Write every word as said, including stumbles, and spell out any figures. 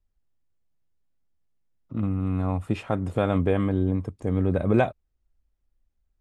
مم، هو مفيش حد فعلا بيعمل اللي انت بتعمله ده، لا.